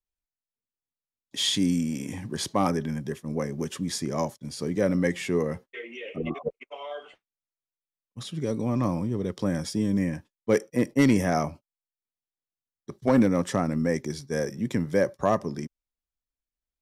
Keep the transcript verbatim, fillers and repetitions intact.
she responded in a different way, which we see often. So you got to make sure. Uh, what's what you got going on? You over there playing C N N? But a- anyhow, the point that I'm trying to make is that you can vet properly